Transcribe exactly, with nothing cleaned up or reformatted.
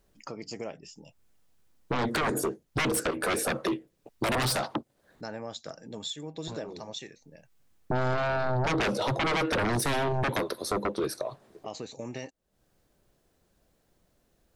いっかげつぐらいですね。まあいっかげつ、どうですかいっかげつ経って。慣れました？慣れました。でも仕事自体も楽しいですね。うん、なんか箱根だったら温泉旅館とかそういうことですか？あ、そうです。温泉